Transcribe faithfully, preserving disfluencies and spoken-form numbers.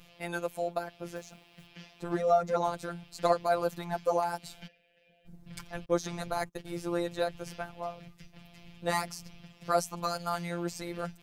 into the fullback position. To reload your launcher, start by lifting up the latch and pushing it back to easily eject the spent load. Next, press the button on your receiver